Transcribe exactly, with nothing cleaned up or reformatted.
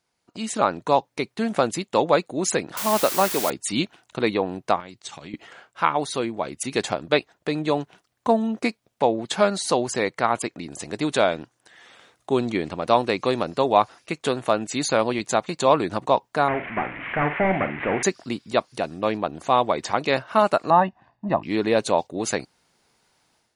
伊斯蘭國極端分子搗毀古城哈特拉嘅遺址，佢哋用大錘敲碎遺址嘅牆壁，並用攻擊步槍掃射價值連城嘅雕像。官員同埋當地居民都話，激進分子上個月襲擊咗聯合國教民教科文組織列入人類文化遺產嘅哈特拉。由於呢一座古城